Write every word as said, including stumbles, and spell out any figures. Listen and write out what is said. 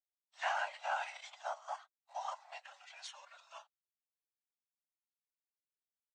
La ilahe illallah Muhammedun Resulullah.